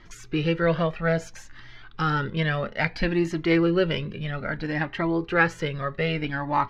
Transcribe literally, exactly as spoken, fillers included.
behavioral health risks, um, you know, activities of daily living, you know, or do they have trouble dressing or bathing or walking?